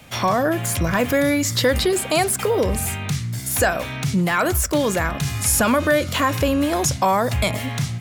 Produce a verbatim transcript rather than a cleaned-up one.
parks, libraries, churches, and schools. So, now that school's out, summer break cafe meals are in.